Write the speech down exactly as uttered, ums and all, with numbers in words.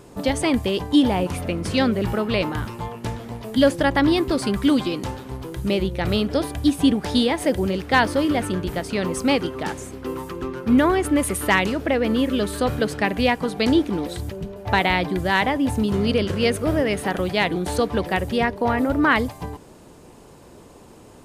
subyacente y la extensión del problema. Los tratamientos incluyen medicamentos y cirugía según el caso y las indicaciones médicas. No es necesario prevenir los soplos cardíacos benignos. Para ayudar a disminuir el riesgo de desarrollar un soplo cardíaco anormal,